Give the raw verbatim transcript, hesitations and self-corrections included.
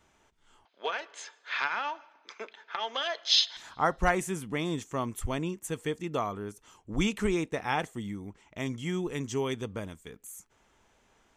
What? How? How much? Our prices range from twenty dollars to fifty dollars. We create the ad for you, and you enjoy the benefits.